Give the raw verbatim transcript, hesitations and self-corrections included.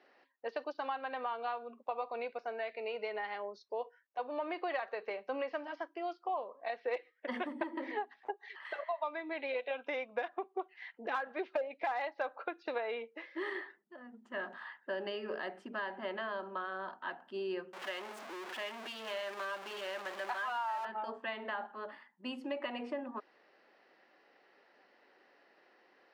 जैसे कुछ सामान मैंने मांगा, उनको पापा को नहीं पसंद है कि नहीं देना है उसको, तब वो मम्मी को डांटते थे, तुम नहीं समझा सकती उसको ऐसे। तो वो मम्मी मीडिएटर थी एकदम, डांट भी वही खाए, सब कुछ वही। अच्छा, तो नहीं अच्छी बात है ना, माँ आपकी फ्रेंड्स फ्रेंड भी है, माँ भी है, मतलब माँ से ज्यादा तो फ्रेंड, आप बीच में कनेक्शन हो